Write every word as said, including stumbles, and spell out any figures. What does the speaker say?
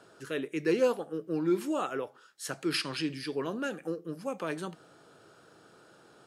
Et d'ailleurs, on, on le voit. Alors, ça peut changer du jour au lendemain, mais on, on voit par exemple